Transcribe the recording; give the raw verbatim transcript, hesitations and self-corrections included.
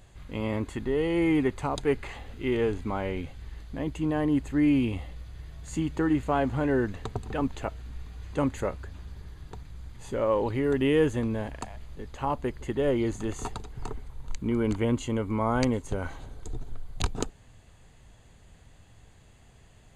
And today the topic is my nineteen ninety-three C thirty-five hundred dump, dump truck. So here it is, and the, the topic today is this new invention of mine. It's a